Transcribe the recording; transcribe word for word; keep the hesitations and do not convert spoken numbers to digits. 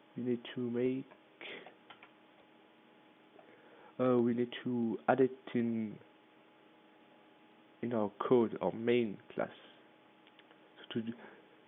we need to make uh, we need to add it in in our code, our main class. So to do,